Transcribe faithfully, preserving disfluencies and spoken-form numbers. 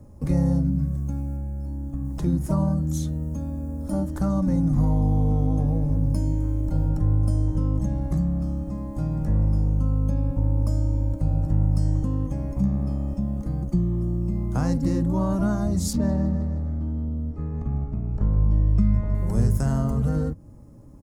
Again, two thoughts of coming home. I did what I said without a